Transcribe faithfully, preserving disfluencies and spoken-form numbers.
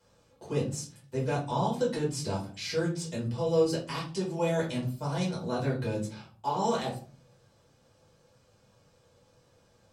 Quince. They've got all the good stuff, shirts and polos, activewear, and fine leather goods, all at